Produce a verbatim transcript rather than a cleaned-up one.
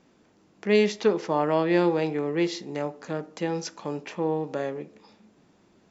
please look for Royal when you reach Narcotics Control Bureau